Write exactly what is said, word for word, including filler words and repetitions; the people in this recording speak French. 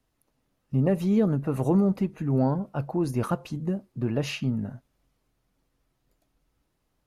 Les navires ne peuvent remonter plus loin à cause des rapides de Lachine.